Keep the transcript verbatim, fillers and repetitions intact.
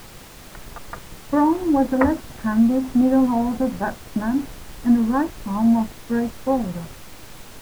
Brown was a left-handed middle-order batsman and a right-arm off-break bowler.